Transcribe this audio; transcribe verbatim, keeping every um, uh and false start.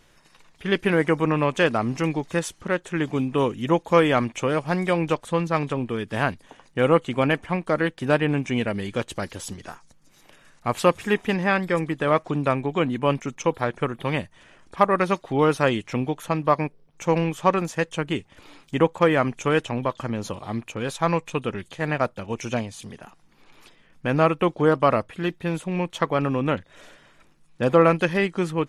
필리핀 외교부는 어제 남중국해 스프래틀리 군도 이로커이 암초의 환경적 손상 정도에 대한 여러 기관의 평가를 기다리는 중이라며 이같이 밝혔습니다. 앞서 필리핀 해안경비대와 군 당국은 이번 주 초 발표를 통해 팔월에서 구월 사이 중국 선박 총 서른세 척이 이로커이 암초에 정박하면서 암초의 산호초들을 캐내갔다고 주장했습니다. 메나르도 구에바라 필리핀 송무차관은 오늘 네덜란드 헤이그